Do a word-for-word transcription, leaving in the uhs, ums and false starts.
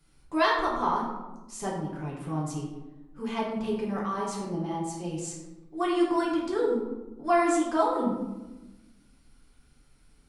"Grandpapa," suddenly cried Phronsie, who hadn't taken her eyes from the man's face, "what are you going to do? Where is he going?"